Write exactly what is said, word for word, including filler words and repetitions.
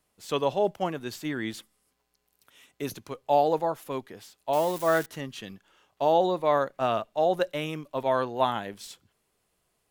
So the whole point of this series is to put all of our focus, all of our attention, all of our, uh, all the aim of our lives